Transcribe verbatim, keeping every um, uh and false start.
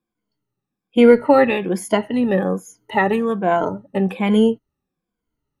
He recorded with Stephanie Mills, Patti LaBelle and Kenny